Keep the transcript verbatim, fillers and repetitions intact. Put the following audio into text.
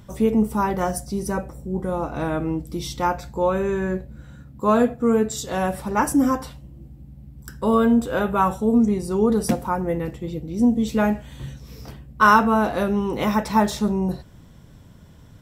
Auf jeden Fall, dass dieser Bruder ähm, die Stadt Gold, Goldbridge äh, verlassen hat. Und äh, warum, wieso, das erfahren wir natürlich in diesem Büchlein. Aber ähm, er hat halt schon